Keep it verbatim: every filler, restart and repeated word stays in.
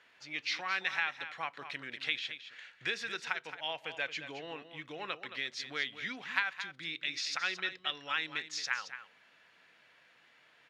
and you're trying to have the proper communication. This is the type of offense that you go on, you going up against, where you have to be assignment alignment sound.